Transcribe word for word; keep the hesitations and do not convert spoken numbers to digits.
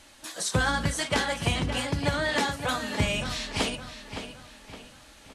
A scrub is a guy that can't get no love from me.